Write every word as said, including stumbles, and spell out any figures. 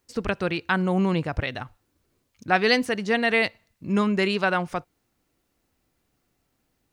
stupratori hanno un'unica preda. La violenza di genere non deriva da un fattore